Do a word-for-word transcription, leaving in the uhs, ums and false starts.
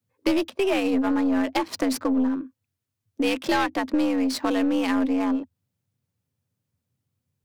Det viktiga är ju vad man gör efter skolan. Det är klart att Mirish håller med Auriel.